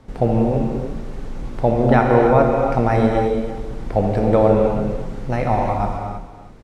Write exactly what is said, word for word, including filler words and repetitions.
ผมผมอยากรู้ว่าทำไมผมถึงโดนไล่ออกครับ